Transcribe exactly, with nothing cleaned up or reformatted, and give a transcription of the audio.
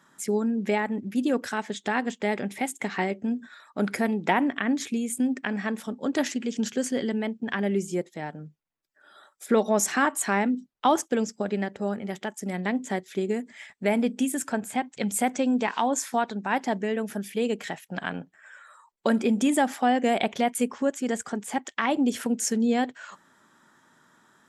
werden videografisch dargestellt und festgehalten und können dann anschließend anhand von unterschiedlichen Schlüsselelementen analysiert werden. Florence Harzheim, Ausbildungskoordinatorin in der stationären Langzeitpflege, wendet dieses Konzept im Setting der Aus-, Fort- und Weiterbildung von Pflegekräften an. Und in dieser Folge erklärt sie kurz, wie das Konzept eigentlich funktioniert